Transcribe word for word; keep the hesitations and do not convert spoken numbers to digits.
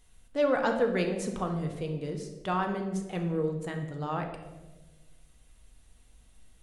There were other rings upon her fingers, diamonds, emeralds, and the like.